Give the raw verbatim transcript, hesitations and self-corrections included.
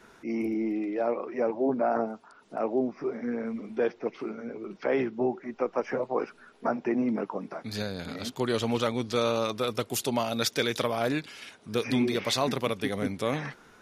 y, y alguna algun eh, d'estos eh, Facebook i tot això, pues, mantenim el contacte. Ja, ja. Eh? És curiós, ens hem hagut d'acostumar en el teletreball d'un dia per l'altre, pràcticament, eh?